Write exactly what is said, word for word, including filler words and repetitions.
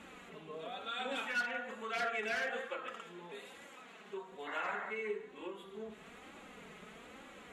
दूसरे आदमी को खुदा की हिदायत उस पर नहीं। तो खुदा के दोस्तों